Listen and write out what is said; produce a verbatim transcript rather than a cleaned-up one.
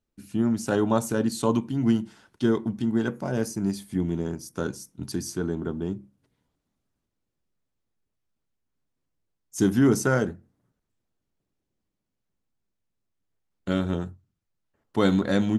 filme, saiu uma série só do Pinguim. Porque o Pinguim ele aparece nesse filme, né? Você tá- não sei se você lembra bem. Você viu a série? Aham. Pô, é, mu- é